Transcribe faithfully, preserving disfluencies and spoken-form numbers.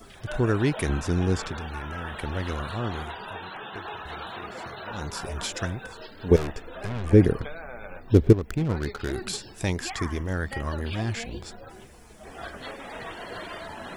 The Puerto Ricans enlisted in the American regular army increased in strength, weight, and vigor. The Filipino recruits, thanks to the American Army rations,